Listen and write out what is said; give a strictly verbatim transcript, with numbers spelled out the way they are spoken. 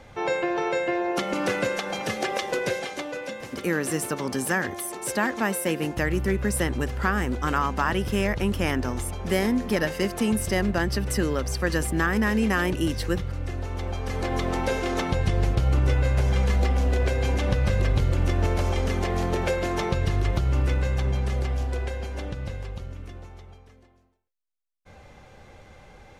Irresistible desserts. Start by saving thirty-three percent with Prime on all body care and candles. Then get a fifteen stem bunch of tulips for just nine ninety-nine each with